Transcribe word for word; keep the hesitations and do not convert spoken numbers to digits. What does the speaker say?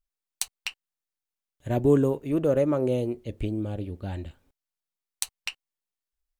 Rabolo yudore mang'eny e piny mar Uganda.